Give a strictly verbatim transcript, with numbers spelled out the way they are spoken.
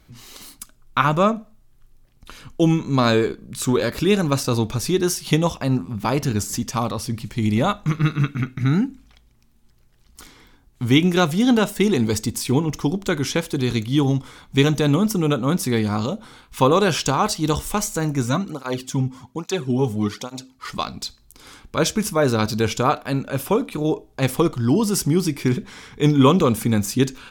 Aber um mal zu erklären, was da so passiert ist, hier noch ein weiteres Zitat aus Wikipedia. Wegen gravierender Fehlinvestitionen und korrupter Geschäfte der Regierung während der neunzehnhundertneunziger Jahre verlor der Staat jedoch fast seinen gesamten Reichtum und der hohe Wohlstand schwand. Beispielsweise hatte der Staat ein erfolgro- erfolgloses Musical in London finanziert,